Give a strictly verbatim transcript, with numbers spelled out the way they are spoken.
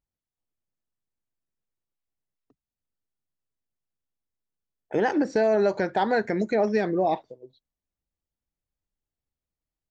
لا بس هو لو كانت اتعملت كان ممكن قصدي يعملوها احسن.